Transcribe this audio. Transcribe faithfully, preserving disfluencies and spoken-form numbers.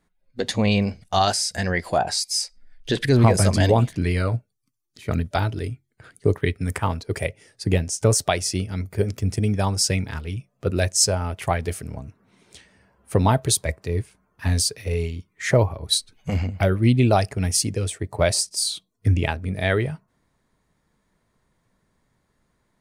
between us and requests, just because we How get so many. You want Leo, if you want it badly, you'll create an account. Okay, so again, still spicy. I'm continuing down the same alley, but let's uh, try a different one. From my perspective, as a show host, mm-hmm. I really like when I see those requests in the admin area.